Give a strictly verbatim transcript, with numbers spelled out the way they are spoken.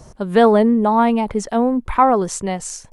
a villain gnawing at his own powerlessness.